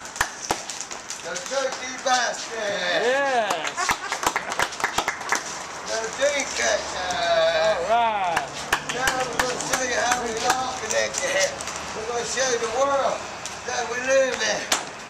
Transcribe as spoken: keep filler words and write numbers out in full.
The turkey basket. Yes. The drink catcher. All right. Now we're going to show you how we all connect to it. We're going to show the world that we live in.